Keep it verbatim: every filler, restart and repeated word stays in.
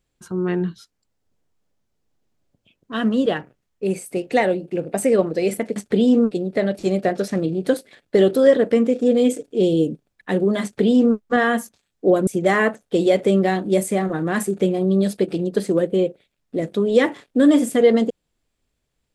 más o menos. Ah, mira, este, claro, y lo que pasa es que como todavía está prima, pequeñita, no tiene tantos amiguitos, pero tú de repente tienes eh, algunas primas o amistad que ya tengan, ya sean mamás y tengan niños pequeñitos igual que la tuya, no necesariamente